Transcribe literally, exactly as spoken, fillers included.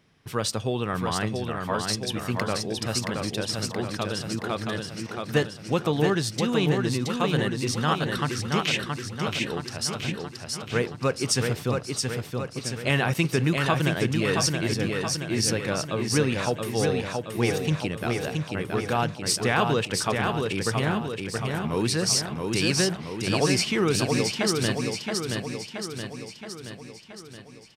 for us to hold in our minds and our hearts as we think about Old Testament, New Testament, Old Covenant, New Covenant, that what the Lord is doing in the New Covenant is not a contradiction of the Old Testament, right? But it's a fulfillment. It's a fulfillment. And I think the New Covenant idea is like a really helpful way of thinking about that, right? Where God established a covenant with Abraham, Abraham, Moses, David, and all these heroes of the Old Testament.